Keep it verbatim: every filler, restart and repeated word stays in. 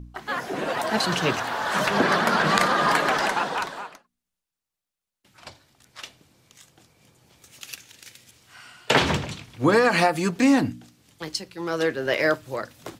Have some cake. Where have you been? I took your mother to the airport.